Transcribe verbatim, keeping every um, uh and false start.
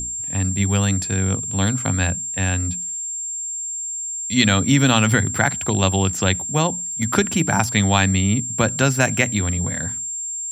and be willing to learn from it. And, you know, even on a very practical level, it's like, well, you could keep asking why me, but does that get you anywhere?